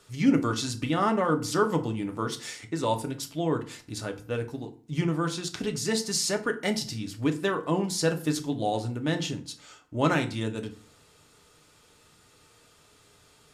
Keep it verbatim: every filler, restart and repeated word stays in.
Universes beyond our observable universe is often explored. These hypothetical universes could exist as separate entities with their own set of physical laws and dimensions. One idea that